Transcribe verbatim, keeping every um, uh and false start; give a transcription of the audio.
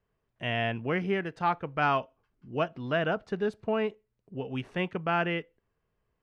And we're here to talk about what led up to this point, what we think about it,